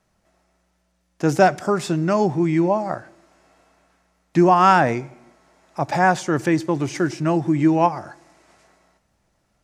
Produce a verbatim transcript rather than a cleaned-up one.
Does that person know who you are? Do I, a pastor of Faith Builders Church, know who you are?